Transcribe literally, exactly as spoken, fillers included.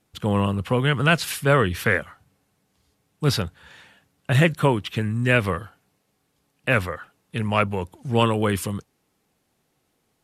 what's going on in the program, and that's very fair. Listen, a head coach can never, ever, in my book, run away from